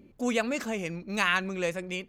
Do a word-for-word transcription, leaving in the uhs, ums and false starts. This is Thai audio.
กูยังไม่เคยเห็นงานมึงเลยสักนิด